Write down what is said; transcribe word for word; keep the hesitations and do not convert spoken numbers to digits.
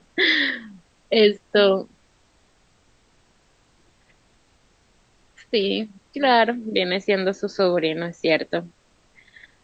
Esto, sí, claro, viene siendo su sobrino, es cierto.